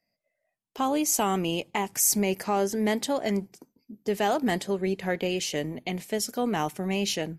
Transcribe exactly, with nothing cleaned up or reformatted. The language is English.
Polysomy X may cause mental and developmental retardation and physical malformation.